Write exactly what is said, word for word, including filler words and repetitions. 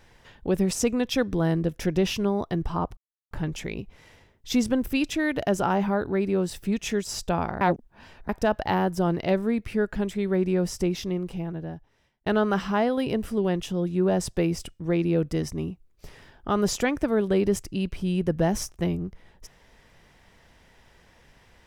with her signature blend of traditional and pop country. She's been featured as iHeartRadio's Future Star, racked up ads on every pure country radio station in Canada, and on the highly influential U S-based Radio Disney. On the strength of her latest E P, The Best Thing,